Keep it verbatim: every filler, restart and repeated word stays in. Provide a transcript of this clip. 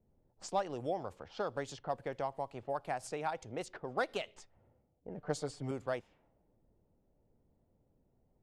Slightly warmer for sure. Braces Carpet Coat Dog Walking forecast. Say hi to Miss Cricket in the Christmas mood right